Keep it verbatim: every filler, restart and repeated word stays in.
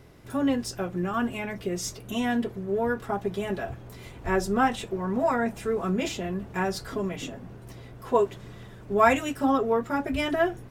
Opponents of non-anarchist and war propaganda, as much or more through omission as commission. Quote, why do we call it war propaganda?